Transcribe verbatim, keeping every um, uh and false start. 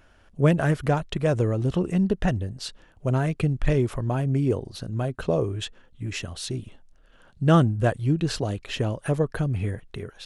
When I've got together a little independence, when I can pay for my meals and my clothes, you shall see. None that you dislike shall ever come here, dearest.